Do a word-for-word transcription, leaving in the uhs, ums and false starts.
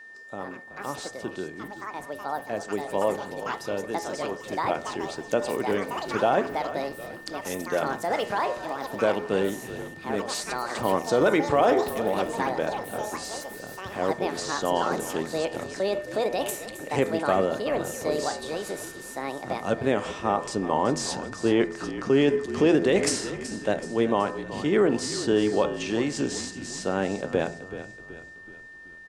um, us to do as we follow the Lord. So there's a sort of two-part series. That's what we're doing today. And um, so let me pray. That'll be next time. So let me pray, and we'll have a think about uh, this uh, parable, this sign that Jesus does. Clear, clear the decks. Heavenly Father, hear and see what Jesus is saying about. Open our hearts and minds, clear, clear, clear the decks, that we might hear and see what Jesus is saying about